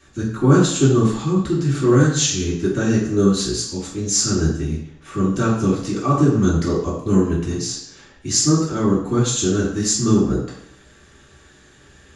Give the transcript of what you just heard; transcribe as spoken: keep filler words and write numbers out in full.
The question of how to differentiate the diagnosis of insanity from that of the other mental abnormities is not our question at this moment.